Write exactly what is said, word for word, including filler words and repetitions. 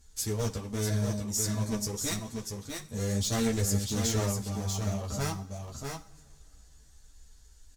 סירות, הרבה ניסיונות לא צולחים. שי אליאס הבקיע שער בהערכה.